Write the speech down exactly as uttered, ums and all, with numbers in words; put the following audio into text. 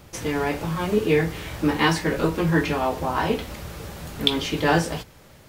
Stay right behind the ear. I'm going to ask her to open her jaw wide, and when she does, I